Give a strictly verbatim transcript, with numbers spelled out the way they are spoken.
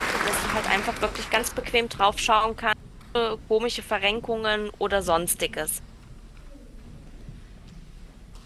dass du halt einfach wirklich ganz bequem drauf schauen kannst, komische Verrenkungen oder sonstiges.